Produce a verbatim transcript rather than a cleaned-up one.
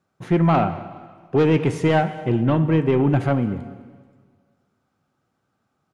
Confirmada. Puede que sea el nombre de una familia.